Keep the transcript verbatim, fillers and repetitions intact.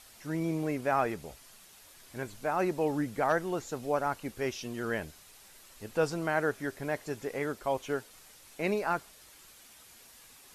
extremely valuable. And it's valuable regardless of what occupation you're in. It doesn't matter if you're connected to agriculture. Any